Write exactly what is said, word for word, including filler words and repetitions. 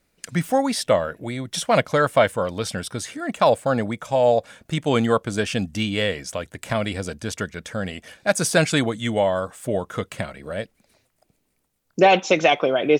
Before we start, we just want to clarify for our listeners, because here in California, we call people in your position D As, like the county has a district attorney. That's essentially what you are for Cook County, right? That's exactly right.